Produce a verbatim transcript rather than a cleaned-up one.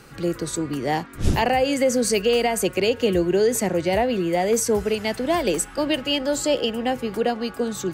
completo su vida. A raíz de su ceguera, se cree que logró desarrollar habilidades sobrenaturales, convirtiéndose en una figura muy consultada